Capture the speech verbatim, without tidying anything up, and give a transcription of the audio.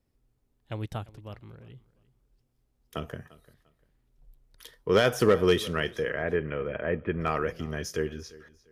And we talked about him already. Okay. Okay. Well, that's the revelation right there. I didn't know that. I did not recognize Sturgis.